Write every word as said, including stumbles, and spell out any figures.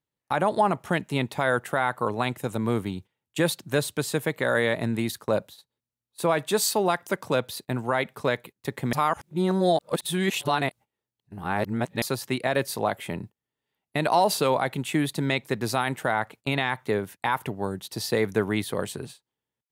I don't want to print the entire track or length of the movie, just this specific area in these clips. So I just select the clips and right-click to commit. And I access the edit selection. And also, I can choose to make the design track inactive afterwards to save the resources.